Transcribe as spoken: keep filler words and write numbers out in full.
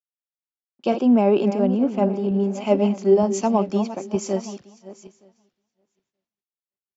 Getting married into a new family means having to learn some of these practices.